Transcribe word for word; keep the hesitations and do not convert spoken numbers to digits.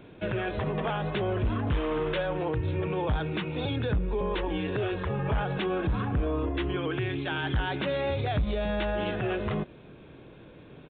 He's a super story, no, they want to know as the thing they go. He's a super story, no, if you only shine, yeah, yeah, yeah. He's a